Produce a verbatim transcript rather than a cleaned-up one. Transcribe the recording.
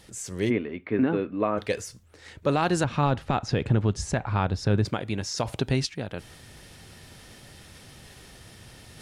It's really, because no. the lard gets... But lard is a hard fat, so it kind of would set harder. So this might have been a softer pastry. I don't